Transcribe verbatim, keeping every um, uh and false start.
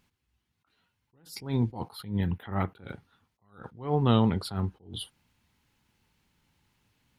Wrestling, boxing and karate are well known examples.